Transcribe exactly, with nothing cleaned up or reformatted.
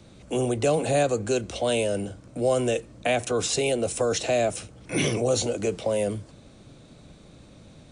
when we don't have a good plan, one that after seeing the first half wasn't a good plan,